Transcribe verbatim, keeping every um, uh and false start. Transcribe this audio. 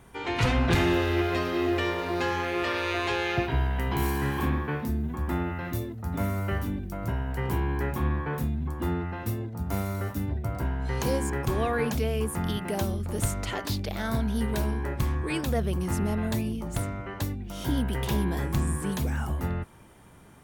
His glory days ego, this touchdown hero, reliving his memories, he became a zero.